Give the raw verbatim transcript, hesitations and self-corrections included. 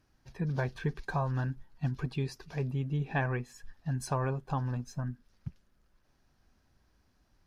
Directed by Trip Cullman and produced by Dee Dee Harris and Sorrell Tomlinson.